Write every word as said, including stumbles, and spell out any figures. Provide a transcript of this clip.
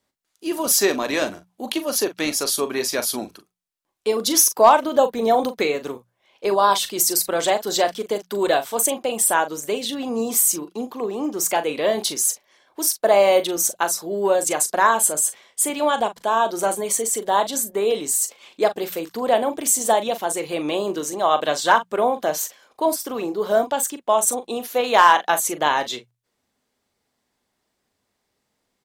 E você, Mariana? O que você pensa sobre esse assunto? Eu discordo da opinião do Pedro. Eu acho que se os projetos de arquitetura fossem pensados desde o início, incluindo os cadeirantes, os prédios, as ruas e as praças seriam adaptados às necessidades deles e a prefeitura não precisaria fazer remendos em obras já prontas, construindo rampas que possam enfeiar a cidade.